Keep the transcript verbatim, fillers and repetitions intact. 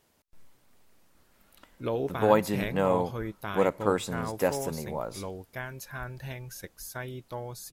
The boy didn't know what a person's destiny was.